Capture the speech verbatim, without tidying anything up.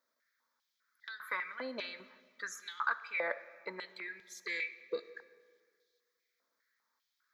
Her family name does not appear in the Domesday Book.